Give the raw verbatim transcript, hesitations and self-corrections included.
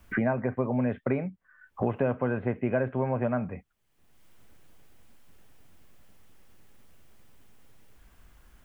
final, que fue como un sprint, justo después del safety car, estuvo emocionante.